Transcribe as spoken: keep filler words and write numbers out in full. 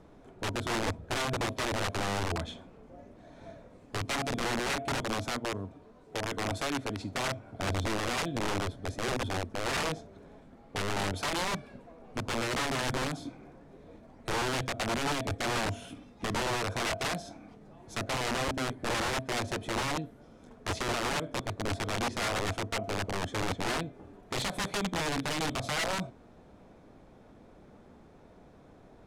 porque es uno de los grandes motores de la economía uruguaya. Por tanto, en primer lugar, quiero comenzar por, por reconocer y felicitar a la Asociación Rural, en nombre de su presidente y sus actividades, por el aniversario y por lograr una vez más que en esta pandemia que estamos queriendo dejar atrás, sacar adelante una muestra excepcional de cielo abierto, que es como se realiza la mayor parte de la producción nacional, que ya fue ejemplo del año pasado.